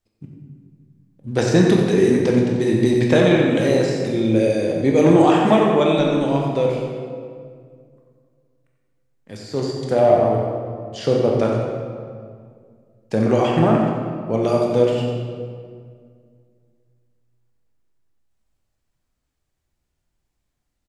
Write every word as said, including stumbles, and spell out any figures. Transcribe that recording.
بس انتوا بت... انت بت... بت- بتعمل القلقاس ال... بيبقى لونه احمر ولا لونه اخضر؟ الصوص بتاعه اه الشوربه بتاعته تعمله احمر ولا اخضر؟